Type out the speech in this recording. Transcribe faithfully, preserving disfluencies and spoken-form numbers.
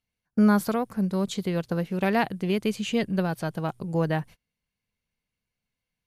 на срок до четвёртого февраля две тысячи двадцатого года.